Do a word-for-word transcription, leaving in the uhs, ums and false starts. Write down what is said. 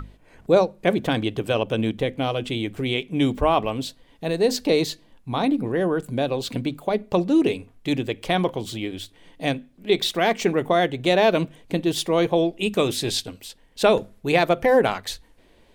Well, every time you develop a new technology, you create new problems, and in this case, mining rare earth metals can be quite polluting due to the chemicals used, and the extraction required to get at them can destroy whole ecosystems. So, we have a paradox.